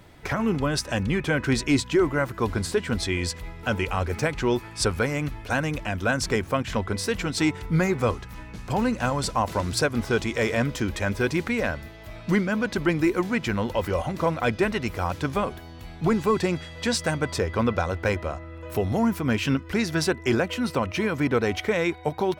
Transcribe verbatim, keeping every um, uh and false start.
Kowloon West and New Territories East geographical constituencies and the Architectural, Surveying, Planning and Landscape Functional constituency may vote. Polling hours are from seven thirty a m to ten thirty p m Remember to bring the original of your Hong Kong identity card to vote. When voting, just stamp a tick on the ballot paper. For more information, please visit elections dot gov dot h k or call